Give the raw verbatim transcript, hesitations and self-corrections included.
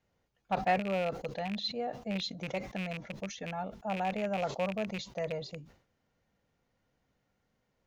La pèrdua de potència és directament proporcional a l'àrea de la corba d'histèresi.